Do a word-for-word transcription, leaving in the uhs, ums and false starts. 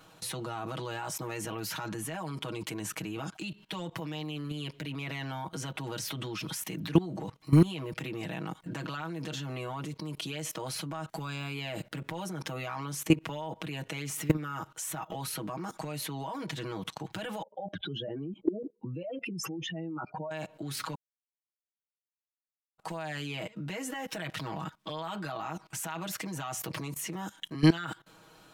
su ga vrlo jasno vezali uz ha de ze, on to niti ne skriva i to po meni nije primjereno za tu vrstu dužnosti. Drugo, nije mi primjereno da glavni državni odvjetnik jest osoba koja je prepoznata u javnosti po prijateljstvima sa osobama koje su u ovom trenutku prvo optuženi u velikim slučajevima koje usko koja je, bez da je trepnula, lagala saborskim zastupnicima na